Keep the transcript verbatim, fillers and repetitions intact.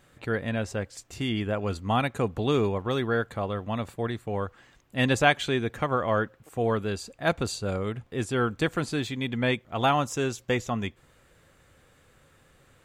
Acura N S X T that was Monaco Blue, a really rare color, one of forty-four. And it's actually the cover art for this episode. Is there differences you need to make, allowances based on the